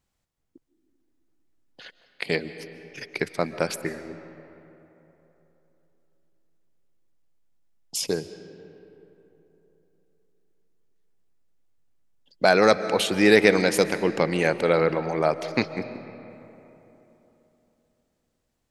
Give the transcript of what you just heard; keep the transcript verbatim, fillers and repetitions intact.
Che, che fantastica. Sì. Beh, allora posso dire che non è stata colpa mia per averlo mollato.